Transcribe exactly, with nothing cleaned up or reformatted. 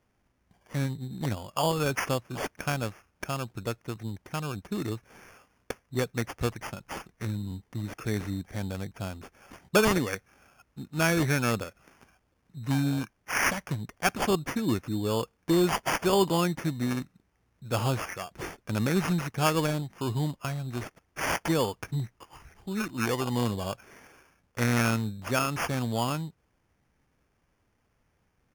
And, you know, all of that stuff is kind of counterproductive and counterintuitive, yet makes perfect sense in these crazy pandemic times. But anyway, neither here nor there. The second, episode two, if you will, is still going to be The Hush Drops, an amazing Chicagoland for whom I am just still completely over the moon about. And John San Juan,